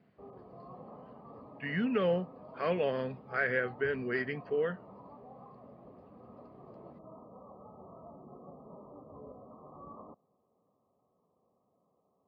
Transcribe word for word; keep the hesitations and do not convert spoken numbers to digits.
Do you know how long I have been waiting for?